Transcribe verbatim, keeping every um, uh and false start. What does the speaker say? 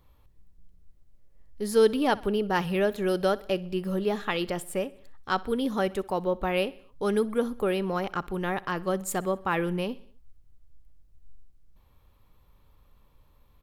যদি আপুনি বাহিৰত ৰ'দত এক দীঘলীয়া শাৰীত আছে, আপুনি হয়তো ক'ব পাৰে, অনুগ্ৰহ কৰি মই আপোনাৰ আগত যাব পাৰোঁনে?